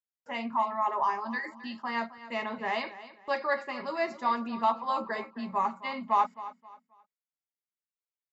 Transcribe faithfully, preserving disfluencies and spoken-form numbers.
saying Colorado Islanders, D. Clamp, San Jose, Flickerick, Saint Louis, John B. Buffalo, Greg P. Boston, Bob